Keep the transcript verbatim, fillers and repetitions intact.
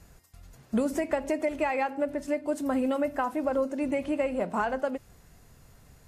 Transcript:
रूस से कच्चे तेल के आयात में पिछले कुछ महीनों में काफी बढ़ोतरी देखी गई है। भारत अब